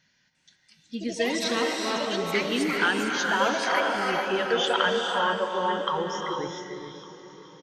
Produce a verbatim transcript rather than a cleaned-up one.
Die Gesellschaft war von Beginn an stark auf militärische Anforderungen ausgerichtet.